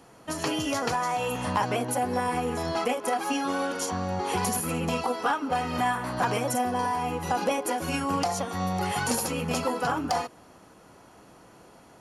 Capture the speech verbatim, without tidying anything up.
Feel like a better life, better future. Tuzidi kupambana, a better life, a better future. Tuzidi kupambana.